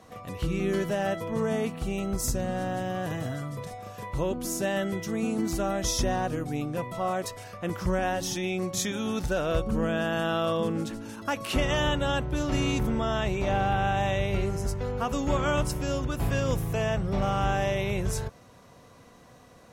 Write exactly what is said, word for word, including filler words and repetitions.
and hear that breaking sound. Hopes and dreams are shattering apart and crashing to the ground. I cannot believe my eyes, how the world's filled with filth and lies.